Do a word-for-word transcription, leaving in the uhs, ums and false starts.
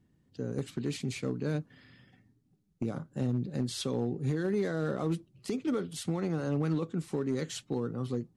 uh, expedition showed. Uh, yeah, and and so here they are. I was thinking about it this morning, and I went looking for the export, and I was like,